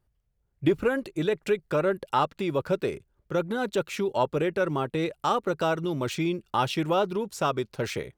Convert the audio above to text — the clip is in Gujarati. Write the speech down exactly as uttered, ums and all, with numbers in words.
ડિફરન્ટ ઇલેક્ટ્રિક કરન્ટ આપતી વખતે, પ્રજ્ઞાચક્ષુ ઓપરેટર માટે આ પ્રકારનું મશીન આશીર્વાદરૂપ સાબિત થશે.